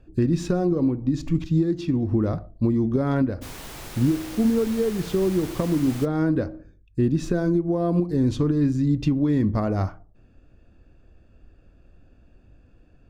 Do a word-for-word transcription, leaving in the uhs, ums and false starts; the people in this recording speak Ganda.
erisangibwa mu disitulikiti y'e Kiruhura mu Uganda ly'ekkumiro ly'ebisolo lyokka mu Uganda erisangibwamu ensolo eziyitibwa empala.